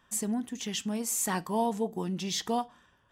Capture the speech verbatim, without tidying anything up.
آسمون تو چشمای سگا و گنجیشگاه